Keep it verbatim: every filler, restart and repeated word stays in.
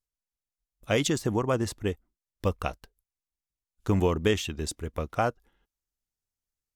Aici este vorba despre păcat. Când vorbește despre păcat,